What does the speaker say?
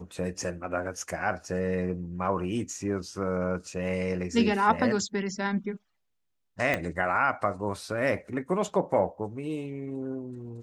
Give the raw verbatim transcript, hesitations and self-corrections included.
c'è c'è il Madagascar, c'è Mauritius, eh, c'è le Le Seychelles, Galapagos, per esempio. eh, le Galapagos, eh, le conosco poco. Mi...